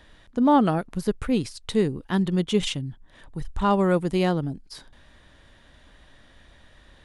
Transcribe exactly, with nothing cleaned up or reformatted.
The monarch was a priest, too, and a magician, with power over the elements.